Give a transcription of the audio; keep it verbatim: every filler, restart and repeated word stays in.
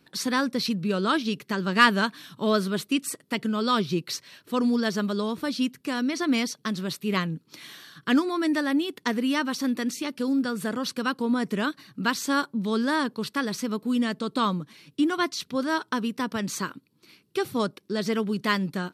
serà el teixit biològic, tal vegada, o els vestits tecnològics, fórmules amb valor afegit que, a més a més, ens vestiran. En un moment de la nit, Adrià va sentenciar que un dels errors que va cometre va ser voler acostar la seva cuina a tothom i no vaig poder evitar pensar: què fot la zero vuitanta